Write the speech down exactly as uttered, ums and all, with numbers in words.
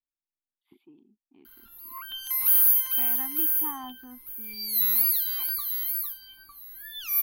Sí, ese sí. Pero en mi caso sí.